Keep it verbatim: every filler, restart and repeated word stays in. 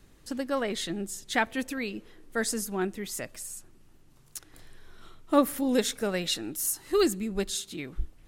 To the Galatians, chapter three, verses one through six. O foolish Galatians, who has bewitched you?